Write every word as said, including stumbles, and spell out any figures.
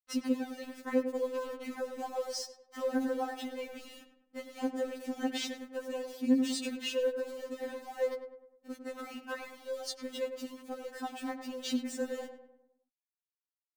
Together frightful beyond their walls, however large it may be, and yet the recollection of that huge structure within their blood, with the great iron wheels projecting from the contracting cheeks of it,